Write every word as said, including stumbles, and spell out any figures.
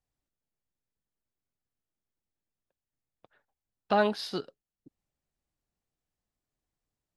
当时